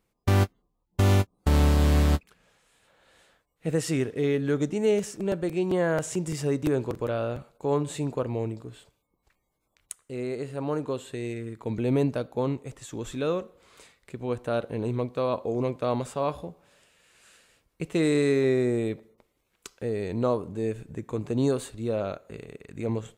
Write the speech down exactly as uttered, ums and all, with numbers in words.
Es decir, eh, lo que tiene es una pequeña síntesis aditiva incorporada con cinco armónicos. Eh, ese armónico se complementa con este suboscilador, que puede estar en la misma octava o una octava más abajo. Este eh, knob de, de contenido sería, eh, digamos,